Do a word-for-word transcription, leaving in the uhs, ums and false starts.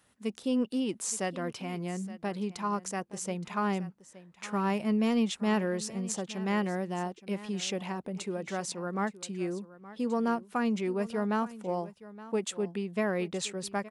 The king eats, said D'Artagnan, but he talks at the same time. Try and manage matters in such a manner that, if he should happen to address a remark to you, he will not find you with your mouth full, which would be very disrespectful.